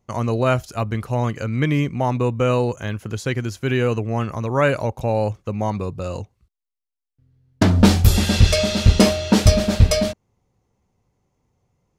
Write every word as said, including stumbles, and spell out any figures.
on the left, I've been calling a mini Mambo bell, and for the sake of this video, the one on the right, I'll call the Mambo bell.